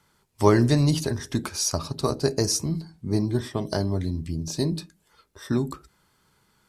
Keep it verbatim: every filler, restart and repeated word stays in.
Wollen wir nicht ein Stück Sachertorte essen, wenn wir schon einmal in Wien sind? schlug